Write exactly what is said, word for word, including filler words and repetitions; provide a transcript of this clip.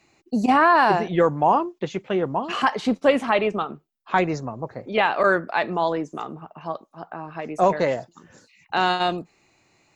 Yeah. Is it your mom? Does she play your mom? Hi- she plays Heidi's mom. Heidi's mom. Okay. Yeah. Or uh, Molly's mom. Uh, Heidi's okay. Mom. Um,